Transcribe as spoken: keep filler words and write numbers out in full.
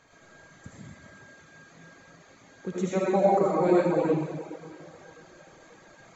У тебя бог какой-то.